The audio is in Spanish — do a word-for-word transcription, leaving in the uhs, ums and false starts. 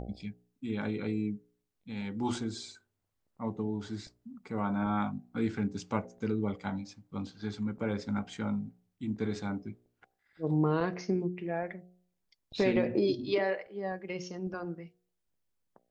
Sí. Y hay, hay eh, buses, autobuses que van a, a diferentes partes de los Balcanes. Entonces eso me parece una opción interesante. Lo máximo, claro. Pero, Sí. ¿y, y a, y a Grecia en dónde?